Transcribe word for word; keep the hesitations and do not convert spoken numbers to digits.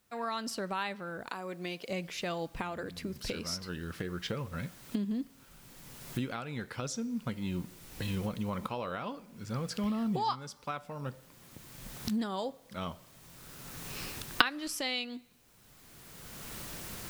If I were on Survivor, I would make eggshell powder toothpaste. Survivor, your favorite show, right? Mm-hmm. Are you outing your cousin? Like you, you want you want to call her out? Is that what's going on? Well, using this platform to... No. Oh. I'm just saying.